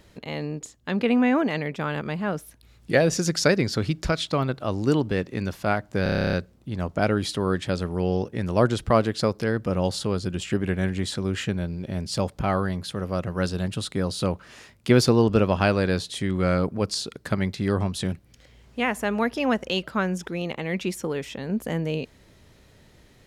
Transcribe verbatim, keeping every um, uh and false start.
and I'm getting my own Energon at my house. Yeah, this is exciting. So he touched on it a little bit in the fact that, you know, battery storage has a role in the largest projects out there, but also as a distributed energy solution and, and self-powering sort of on a residential scale. So give us a little bit of a highlight as to uh, what's coming to your home soon. Yes, I'm working with Aecon's Green Energy Solutions, and they